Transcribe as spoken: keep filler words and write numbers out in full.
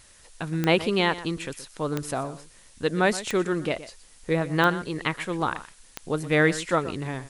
of making out interests for themselves that most children get who have none in actual life was very strong in her.